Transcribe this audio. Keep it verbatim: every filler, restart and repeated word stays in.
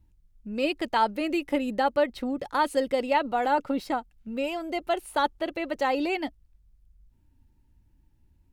में कताबें दी खरीदा पर छूट हासल करियै बड़ा खुश हा। में उं'दे पर सत्त रपेऽ बचाई ले न!